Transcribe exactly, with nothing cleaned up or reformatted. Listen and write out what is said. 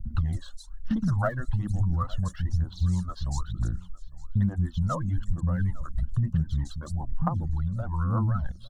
case, she can write or cable to us what she has seen the solicitors, and it is no use providing for contingencies that will probably never arise.